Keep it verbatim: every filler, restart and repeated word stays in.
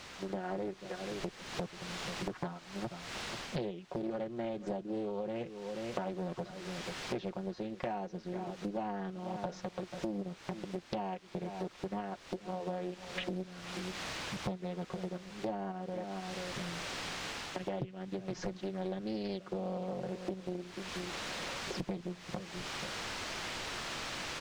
un'area e quell'ora e mezza, due ore fai quella cosa. Invece quando sei in casa, sei sul divano, passa qualcuno, scambi due chiacchiere, porti un attimo, vai in cucina, prendi qualcosa da mangiare, magari mandi un messaggino all'amico e quindi, quindi si perde un po' di